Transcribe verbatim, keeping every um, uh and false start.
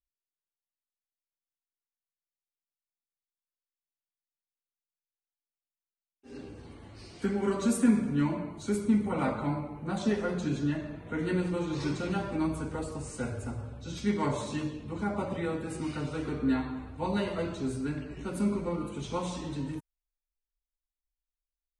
W tym uroczystym dniu wszystkim Polakom, naszej ojczyźnie, pragniemy złożyć życzenia płynące prosto z serca, życzliwości, ducha patriotyzmu każdego dnia, wolnej ojczyzny, szacunku wobec przeszłości i dziedzictwa.